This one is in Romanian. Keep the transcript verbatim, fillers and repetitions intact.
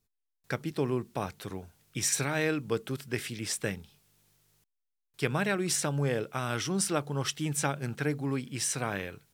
Capitolul patru. Israel bătut de filisteni. Chemarea lui Samuel a ajuns la cunoștința întregului Israel.